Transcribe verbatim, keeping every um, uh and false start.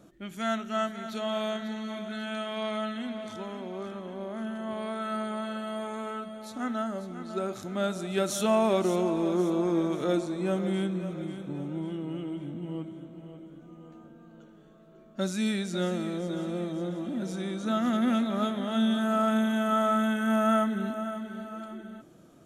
فرقم تا مودیان خورد تنم زخم از یسار و از یمین عزیزم عزیزم